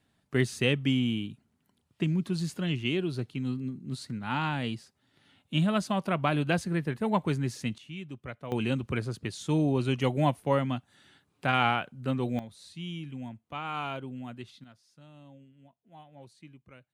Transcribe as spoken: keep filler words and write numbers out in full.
percebe tem muitos estrangeiros aqui no, no, nos sinais. Em relação ao trabalho da Secretaria, tem alguma coisa nesse sentido para estar tá olhando por essas pessoas ou de alguma forma tá dando algum auxílio, um amparo, uma destinação, um, um auxílio para